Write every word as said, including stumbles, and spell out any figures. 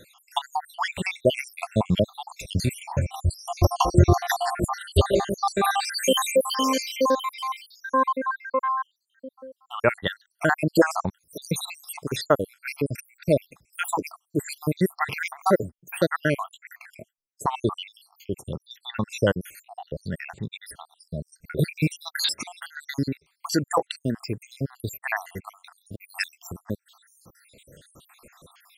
documented